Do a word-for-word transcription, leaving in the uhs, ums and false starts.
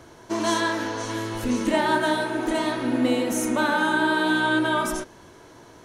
Una filtrada entre mis manos.